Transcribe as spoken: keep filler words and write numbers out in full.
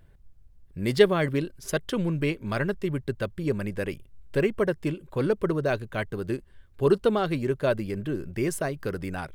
நிஜ வாழ்வில் சற்று முன்பே மரணத்தை விட்டு தப்பிய மனிதரை திரைப்படத்தில் கொல்லப்படுவதாகக் காட்டுவது பொருத்தமாக இருக்காது என்று தேசாய் கருதினார்.